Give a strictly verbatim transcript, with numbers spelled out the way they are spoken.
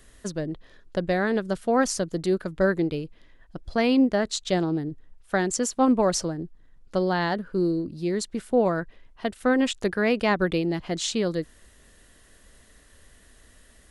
husband, the Baron of the Forests of the Duke of Burgundy, a plain Dutch gentleman, Francis von Borselen, the lad who, years before, had furnished the grey gabardine that had shielded